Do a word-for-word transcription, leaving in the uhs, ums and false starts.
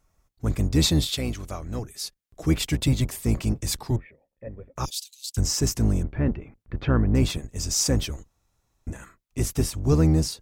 When conditions change without notice, quick strategic thinking is crucial, and with obstacles consistently impending, determination is essential. It's this willingness